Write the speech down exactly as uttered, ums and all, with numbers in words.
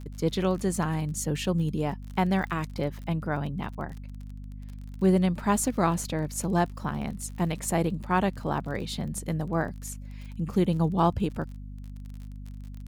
digital design, social media, and their active and growing network. With an impressive roster of celeb clients and exciting product collaborations in the works, including a wallpaper